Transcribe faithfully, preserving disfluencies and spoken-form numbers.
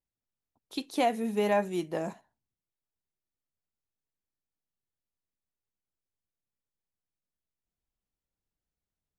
que que é viver a vida?